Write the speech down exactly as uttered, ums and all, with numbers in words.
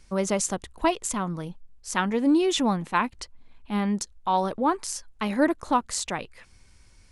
as I slept quite soundly, sounder than usual in fact, and all at once I heard a clock strike.